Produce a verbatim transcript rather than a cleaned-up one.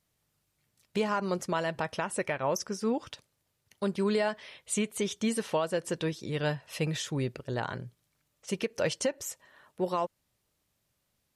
Wir haben uns mal ein paar Klassiker rausgesucht und Julia sieht sich diese Vorsätze durch ihre Feng Shui-Brille an. Sie gibt euch Tipps, worauf